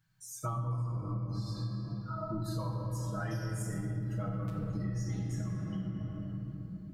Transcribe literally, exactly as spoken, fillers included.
Some of us who saw its light say travel to the same sound.